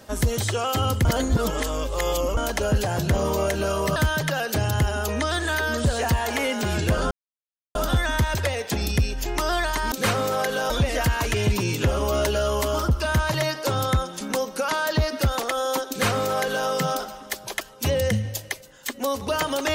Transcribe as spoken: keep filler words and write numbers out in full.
I say shop and no, oh, dollar low, low, dollar, mana, shaye ni low, mora betty, mora low, low, shaye ni low, low, mo call it on, mo call it on, low, low, yeah, mo gba mo.